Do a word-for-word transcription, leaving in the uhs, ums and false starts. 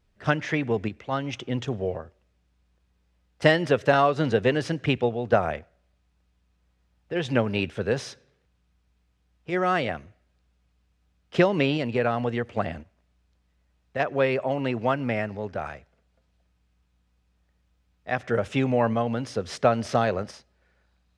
country will be plunged into war. Tens of thousands of innocent people will die. There's no need for this. Here I am. Kill me and get on with your plan. That way, only one man will die. After a few more moments of stunned silence,